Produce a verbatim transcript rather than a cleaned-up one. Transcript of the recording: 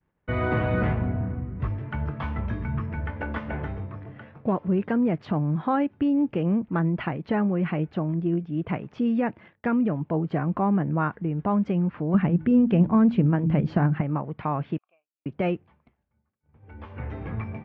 國會今日重開邊境問題，將會係重要議題之一。金融部長柯文話，聯邦政府喺邊境安全問題上係無妥協餘地。